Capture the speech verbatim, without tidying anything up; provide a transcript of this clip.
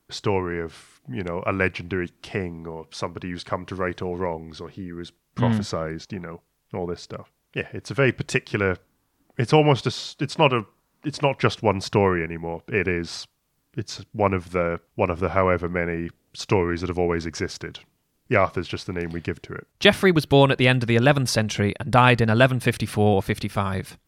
story of, you know, a legendary king or somebody who's come to right all wrongs, or he who was prophesized, mm. you know, all this stuff. Yeah, it's a very particular, it's almost a, it's not a, it's not just one story anymore. It is, it's one of the, one of the however many stories that have always existed. Arthur's just the name we give to it. Geoffrey was born at the end of the eleventh century and died in eleven fifty-four or fifty-five.